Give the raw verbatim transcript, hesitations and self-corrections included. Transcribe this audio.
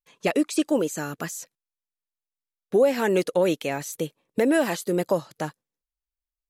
ja yksi kumisaapas. Puehan nyt oikeasti, me myöhästymme kohta.